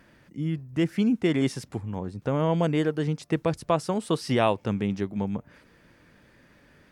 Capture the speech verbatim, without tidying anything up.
e define interesses por nós. Então é uma maneira da gente ter participação social também, de alguma maneira.